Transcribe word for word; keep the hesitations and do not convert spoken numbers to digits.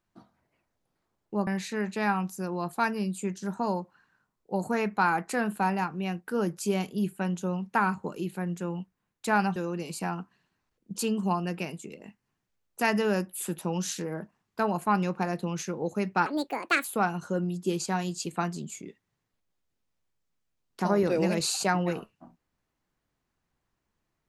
我是这样子，我放进去之后，我会把正反两面各煎一分钟，大火一分钟，这样的就有点像金黄的感觉。在这个此同时，当我放牛排的同时，我会把那个大蒜和迷迭香一起放进去，它会有那个香味。